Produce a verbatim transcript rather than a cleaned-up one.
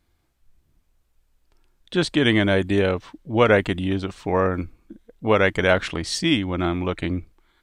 just getting an idea of what I could use it for and what I could actually see when I'm looking